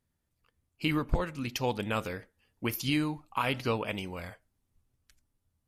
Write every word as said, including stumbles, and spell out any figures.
He reportedly told another, With you, I'd go anywhere.